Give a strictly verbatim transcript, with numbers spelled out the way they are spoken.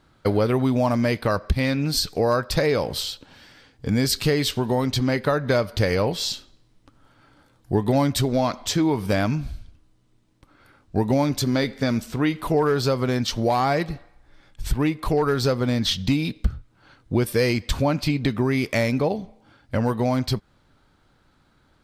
whether we want to make our pins or our tails. In this case, we're going to make our dovetails. We're going to want two of them. We're going to make them three quarters of an inch wide, three quarters of an inch deep, with a twenty degree angle, and we're going to